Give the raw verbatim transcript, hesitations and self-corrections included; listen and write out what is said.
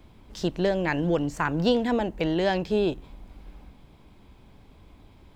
คิดเรื่องนั้นวนซ้ำยิ่งถ้ามันเป็นเรื่องที่